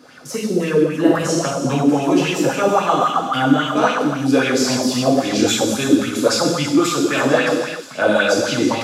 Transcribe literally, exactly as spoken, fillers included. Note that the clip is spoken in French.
C'est qu'on l'apprécie pas. Donc pour moi, ça peut avoir un, un impact où vous avez le sentiment que les jeux sont faits de toute façon, qu'il peut se permettre euh, ce qu'il est